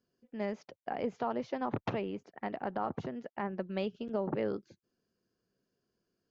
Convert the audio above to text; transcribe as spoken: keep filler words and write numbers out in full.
witnessed the installation of tracts and adoptions and the making of wills.